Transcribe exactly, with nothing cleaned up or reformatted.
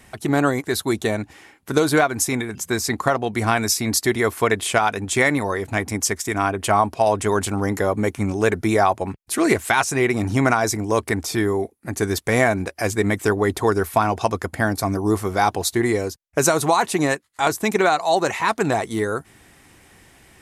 documentary this weekend. For those who haven't seen it, it's this incredible behind-the-scenes studio footage shot in January of nineteen sixty-nine of John, Paul, George, and Ringo making the Let It Be album. It's really a fascinating and humanizing look into, into this band as they make their way toward their final public appearance on the roof of Apple Studios. As I was watching it, I was thinking about all that happened that year.